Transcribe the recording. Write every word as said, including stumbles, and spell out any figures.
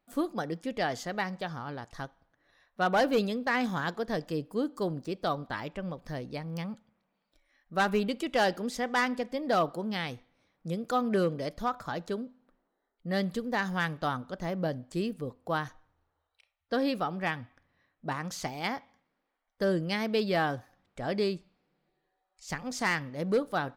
phước mà Đức Chúa Trời sẽ ban cho họ là thật. Và bởi vì những tai họa của thời kỳ cuối cùng chỉ tồn tại trong một thời gian ngắn. Và vì Đức Chúa Trời cũng sẽ ban cho tín đồ của Ngài những con đường để thoát khỏi chúng, nên chúng ta hoàn toàn có thể bền chí vượt qua. Tôi hy vọng rằng bạn sẽ từ ngay bây giờ trở đi sẵn sàng để bước vào